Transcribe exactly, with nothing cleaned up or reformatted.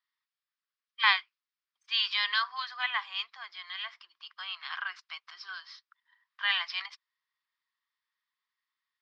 Claro, sí, yo no juzgo a la gente o yo no las critico ni nada, respeto sus relaciones.